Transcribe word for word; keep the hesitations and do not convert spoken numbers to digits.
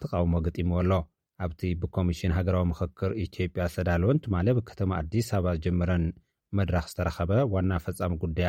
ተቃውሞ ገጢሙ ኣሎ ኣብቲ ብኮሚሽን ሃገራዊ ምክክር ኢትዮጵያ ሰዳልወን ትማለ ብከተማ ኣዲስ ኣበባ ጀመረን መድረኽ ዝተረኸበ ዋና ፈጻሚ ጉዳይ